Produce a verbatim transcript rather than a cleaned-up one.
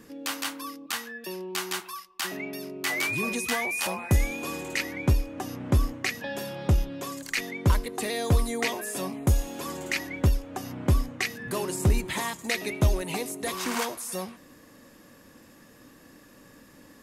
You just want some. I can tell when you want some. Go to sleep half naked, throwing hints that you want some.